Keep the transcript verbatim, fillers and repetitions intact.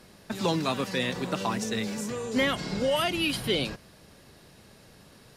Long love affair with the high seas. Now, why do you think